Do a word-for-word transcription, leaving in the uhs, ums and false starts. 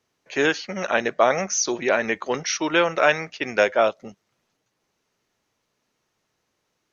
Kirchen, eine Bank sowie eine Grundschule und einen Kindergarten.